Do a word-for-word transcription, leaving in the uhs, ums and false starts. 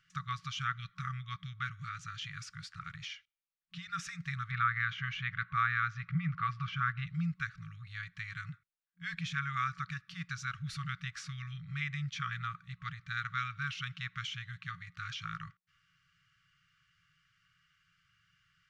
a gazdaságot támogató beruházási eszköztár is. Kína szintén a világ elsőségre pályázik, mind gazdasági, mind technológiai téren. Ők is előálltak egy kétezer-huszonötig szóló Made in China ipari tervvel versenyképességük javítására.